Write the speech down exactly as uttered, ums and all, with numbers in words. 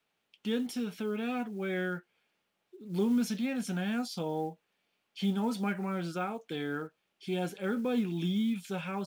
get into the third act where Loomis again is an asshole. He knows Michael Myers is out there. He has everybody leave the house